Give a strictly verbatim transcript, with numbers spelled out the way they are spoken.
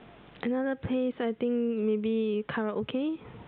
Another place I think maybe karaoke.